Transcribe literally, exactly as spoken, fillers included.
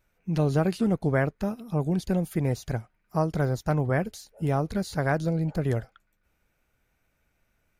Dels arcs d'una coberta, alguns tenen finestra, altres estan oberts i altres cegats en l'interior.